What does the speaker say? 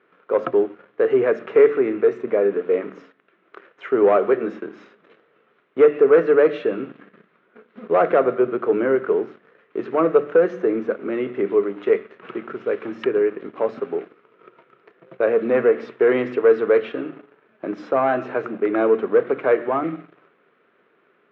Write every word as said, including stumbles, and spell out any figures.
Gospel that he has carefully investigated events through eyewitnesses. Yet the resurrection, like other biblical miracles, is one of the first things that many people reject because they consider it impossible. They have never experienced a resurrection, and science hasn't been able to replicate one.